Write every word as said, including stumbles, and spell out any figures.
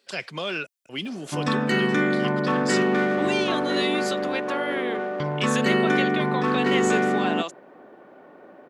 Trackmol, envoyez-nous vos photos de vous qui écoutez l'émission. Oui, on en a eu sur Twitter. Et ce n'est pas quelqu'un qu'on connaît cette fois. Alors,